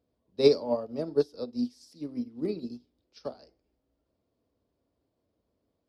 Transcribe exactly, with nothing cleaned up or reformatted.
They are members of the Siririni tribe.